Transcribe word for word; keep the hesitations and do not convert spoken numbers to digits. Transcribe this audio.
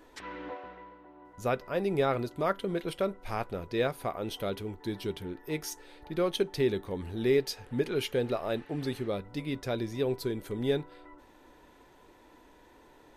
Seit einigen Jahren ist Markt und Mittelstand Partner der Veranstaltung Digital X. Die Deutsche Telekom lädt Mittelständler ein, um sich über Digitalisierung zu informieren.